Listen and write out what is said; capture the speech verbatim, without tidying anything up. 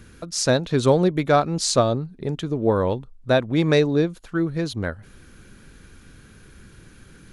God sent his only begotten Son into the world, that we may live through his merit.